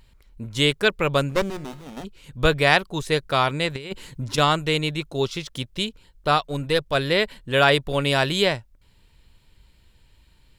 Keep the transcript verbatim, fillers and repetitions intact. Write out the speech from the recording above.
जेकर प्रबंधन ने मिगी बगैर कुसै कारणै दे जान देने दी कोशश कीती तां उं'दे पल्लै लड़ाई पौने आह्‌ली ऐ।